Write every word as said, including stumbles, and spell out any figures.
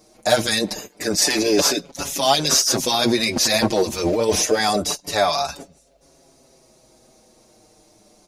Avent considers it the finest surviving example of a Welsh round tower.